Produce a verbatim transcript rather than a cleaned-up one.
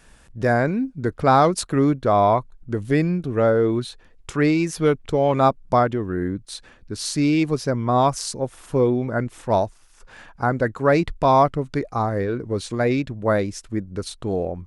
Then the clouds grew dark, the wind rose, trees were torn up by the roots, the sea was a mass of foam and froth, and a great part of the isle was laid waste with the storm.